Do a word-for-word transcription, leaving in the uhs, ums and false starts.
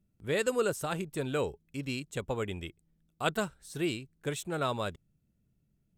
వేదముల సాహిత్యంలో ఇది చెప్పబడింది. అతః శ్రీ కృష్ణనామాది